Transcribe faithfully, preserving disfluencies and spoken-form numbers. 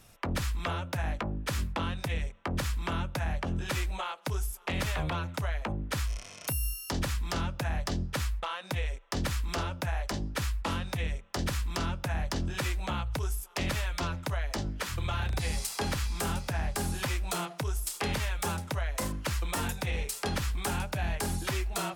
my back, my neck, my back, lick my pussy and my crack. My back, my neck, my back, my neck, my back, lick my pussy and my crack. My neck, my back, lick my pussy and my crack. My neck, my back, lick my